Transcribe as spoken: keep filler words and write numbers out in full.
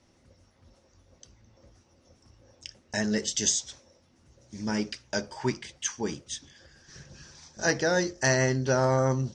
and let's just make a quick tweet. Okay, and um,